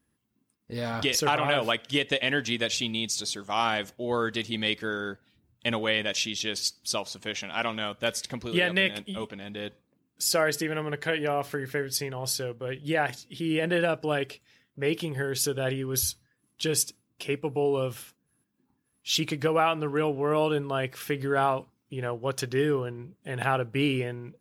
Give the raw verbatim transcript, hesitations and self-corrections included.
yeah, get, survive. I don't know, like get the energy that she needs to survive, or did he make her in a way that she's just self-sufficient? I don't know. That's completely yeah, open, Nick, en- open-ended. Sorry, Steven, I'm going to cut you off for your favorite scene also. But yeah, he ended up like making her so that he was just capable of, she could go out in the real world and like figure out, you know, what to do and, and how to be. And